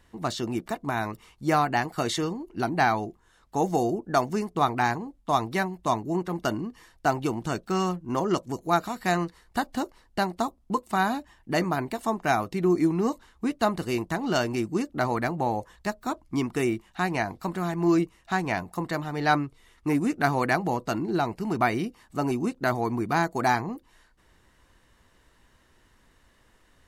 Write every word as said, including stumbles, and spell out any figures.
và sự nghiệp cách mạng do Đảng khởi xướng, lãnh đạo, cổ vũ, động viên toàn Đảng, toàn dân, toàn quân trong tỉnh, tận dụng thời cơ, nỗ lực vượt qua khó khăn, thách thức, tăng tốc, bứt phá, đẩy mạnh các phong trào thi đua yêu nước, quyết tâm thực hiện thắng lợi nghị quyết Đại hội Đảng bộ các cấp nhiệm kỳ hai nghìn không trăm hai mươi đến hai nghìn không trăm hai mươi lăm, nghị quyết Đại hội Đảng bộ tỉnh lần thứ mười bảy và nghị quyết Đại hội mười ba của Đảng.